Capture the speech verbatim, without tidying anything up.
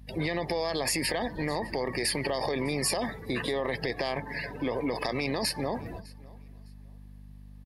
Yo no puedo dar la cifra, ¿no? Porque es un trabajo del MINSA y quiero respetar lo, los caminos, ¿no?